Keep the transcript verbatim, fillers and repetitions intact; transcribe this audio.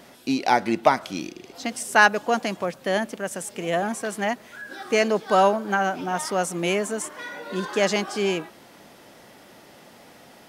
e Agripac. A gente sabe o quanto é importante para essas crianças, né, tendo o pão na, nas suas mesas, e que a gente